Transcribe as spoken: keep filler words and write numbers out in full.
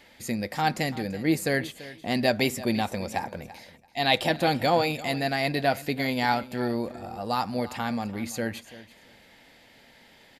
the content, doing the research, and uh, basically nothing was happening. And I kept on going, and then I ended up figuring out through a lot more time on research